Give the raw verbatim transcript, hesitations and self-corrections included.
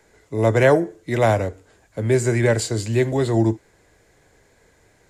l'hebreu i l'àrab, a més de diverses llengües europees.